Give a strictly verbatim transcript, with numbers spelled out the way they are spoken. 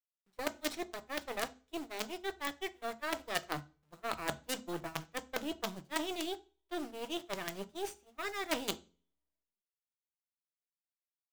जब मुझे पता चला कि मैंने जो पैकेट लौटा दिया था वहाँ आपके गोदाम तक कभी पहुँचा ही नहीं, तो मेरी हैरानी की सीमा न रही।